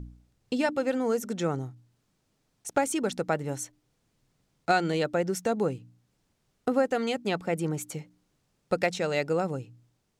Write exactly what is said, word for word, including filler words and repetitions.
Я повернулась к Джону. «Спасибо, что подвез. «Анна, я пойду с тобой». «В этом нет необходимости», — покачала я головой.